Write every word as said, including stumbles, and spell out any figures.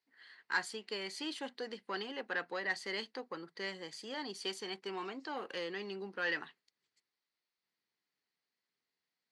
Así que sí, yo estoy disponible para poder hacer esto cuando ustedes decidan y si es en este momento, eh, no hay ningún problema.